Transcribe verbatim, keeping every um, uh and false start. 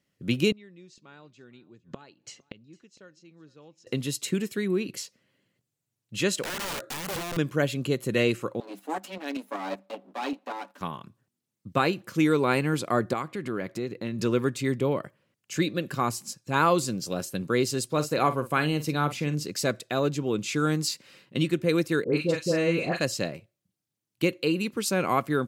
Begin your new smile journey with Byte, and you could start seeing results in just two to three weeks. Just order your at-home impression kit today for only fourteen ninety-five at byte dot com. Byte clear liners are doctor-directed and delivered to your door. Treatment costs thousands less than braces, plus they offer financing options, accept eligible insurance, and you could pay with your H S A, F S A. Get eighty percent off your